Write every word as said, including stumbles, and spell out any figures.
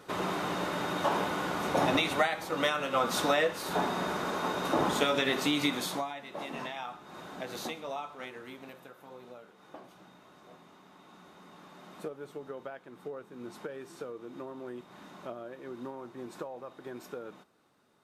And these racks are mounted on sleds so that it's easy to slide it in and out as a single operator, even if they're fully loaded. So this will go back and forth in the space, so that normally uh, it would normally be installed up against the